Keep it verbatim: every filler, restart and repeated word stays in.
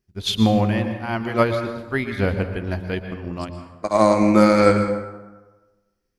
this morning and realised that the freezer had been left open all night. Oh no.